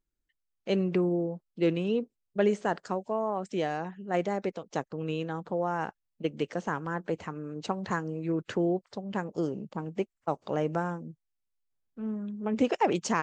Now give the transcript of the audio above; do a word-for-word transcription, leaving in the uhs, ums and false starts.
เอ็นดูเดี๋ยวนี้บริษัทเขาก็เสียรายได้ไปตรงจากตรงนี้เนาะเพราะว่าเด็กๆก็สามารถไปทำช่องทาง YouTube ช่องทางอื่นทาง TikTok อะไรบ้างอืมบางทีก็แอบอิจฉา